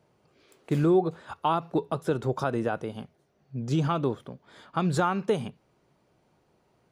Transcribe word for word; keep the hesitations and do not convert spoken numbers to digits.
कि लोग आपको अक्सर धोखा दे जाते हैं। जी हाँ दोस्तों, हम जानते हैं